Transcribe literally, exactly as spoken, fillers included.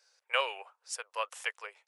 No, said Blood thickly.